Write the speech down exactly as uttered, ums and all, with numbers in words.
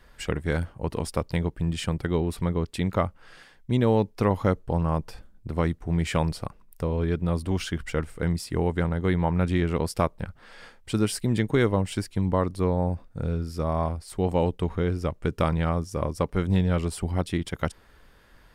W przerwie od ostatniego pięćdziesiątego ósmego odcinka minęło trochę ponad dwa i pół miesiąca. To jedna z dłuższych przerw w emisji Ołowianego i mam nadzieję, że ostatnia. Przede wszystkim dziękuję Wam wszystkim bardzo za słowa otuchy, za pytania, za zapewnienia, że słuchacie i czekacie.